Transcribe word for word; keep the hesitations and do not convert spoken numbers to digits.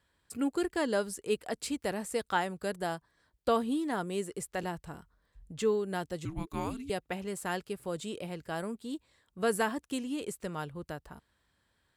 Snooker کا لفظ ایک اچھی طرح سے قائم کردہ توہین آمیز اصطلاح تھا جو ناتجربہ کار یا پہلے سال کے فوجی اہلکاروں کی وضاحت کے لیے استعمال ہوتا تھا۔